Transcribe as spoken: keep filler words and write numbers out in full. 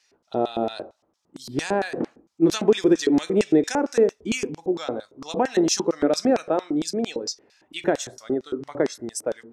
Я... Ну, там были вот эти магнитные карты и бакуганы. Глобально ничего, кроме размера, там не изменилось. И качество. Они по качеству не стали